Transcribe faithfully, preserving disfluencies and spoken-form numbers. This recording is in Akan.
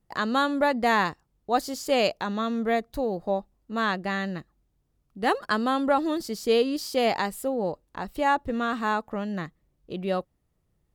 Amambra da a wɔhyehyɛɛ amambrɛ too hɔ maa Ghana. Dɛm amambra ho nhyehyɛe yi hyɛɛ ase wɔ afe apem aha akron na aduɔkron.